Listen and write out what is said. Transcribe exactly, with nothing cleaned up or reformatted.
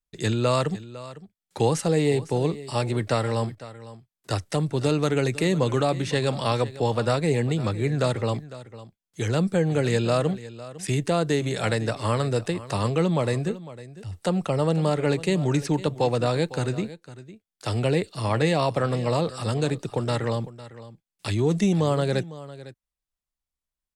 எல்லாரும் எல்லாரும் கோசலையைப் போல் ஆகிவிட்டார்களாம். தத்தம் புதல்வர்களுக்கே மகுடாபிஷேகம் ஆகப் போவதாக எண்ணி மகிழ்ந்தார்களாம். இளம்பெண்கள் எல்லாரும் சீதாதேவி அடைந்த ஆனந்தத்தை தாங்களும் அடைந்து தத்தம் கணவன்மார்களுக்கே முடிசூட்டப் போவதாக கருதி தங்களை ஆடை ஆபரணங்களால் அலங்கரித்துக் கொண்டார்களாம். அயோத்தி மாநகர